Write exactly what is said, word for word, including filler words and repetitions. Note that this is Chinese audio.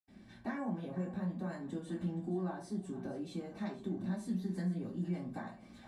当然我们也会判断，就是评估啦事主的一些态度，他是不是真的有意愿改，